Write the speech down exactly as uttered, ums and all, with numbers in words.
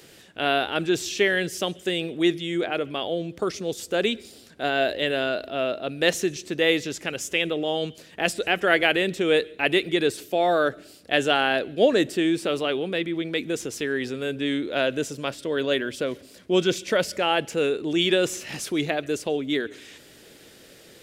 Uh, I'm just sharing something with you out of my own personal study. Uh, and a, a, a message today is just kind of standalone. As to, after I got into it, I didn't get as far as I wanted to, so I was like, well, maybe we can make this a series and then do uh, This Is My Story later. So we'll just trust God to lead us as we have this whole year.